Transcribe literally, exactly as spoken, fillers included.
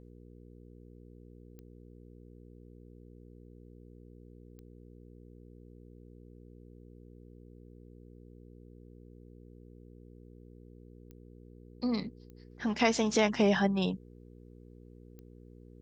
嗯，很开心今天可以和你